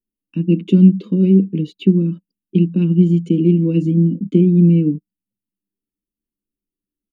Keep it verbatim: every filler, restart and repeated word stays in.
Avec John Troy, le steward, il part visiter l'île voisine d'Eimeo.